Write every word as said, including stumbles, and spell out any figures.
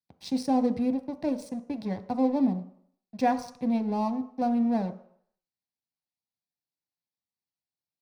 she saw the beautiful face and figure of a woman dressed in a long flowing robe.